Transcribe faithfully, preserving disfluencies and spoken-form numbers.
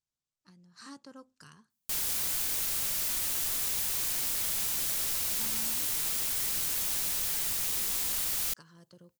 あのハートロッカーハートロッ